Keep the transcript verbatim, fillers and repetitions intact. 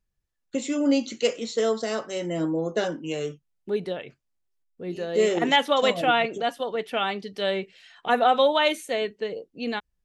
Because you all need to get yourselves out there now more, don't you? We do. We do. do. And that's what we're trying, that's what we're trying to do. I've, I've always said that, you know,